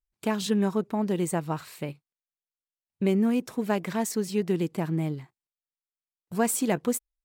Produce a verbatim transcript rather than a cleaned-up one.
car je me repens de les avoir faits. Mais Noé trouva grâce aux yeux de l'Éternel. Voici la postérité